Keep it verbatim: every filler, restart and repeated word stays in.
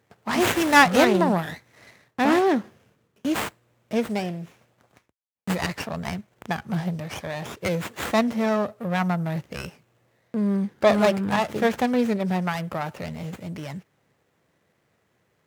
Why is he not in more? I don't know. He's, his name, his actual name, not Mahinder Suresh, is Senthil Ramamurthy. Mm, but, like, I, for some reason in my mind, Gratharan is Indian.